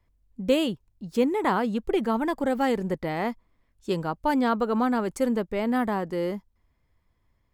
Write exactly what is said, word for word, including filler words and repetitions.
டேய், என்னடா இப்படி கவனக்குறைவா இருந்துட்ட? எங்க அப்பா ஞாபகமா நான் வச்சிருந்த பேனாடா அது.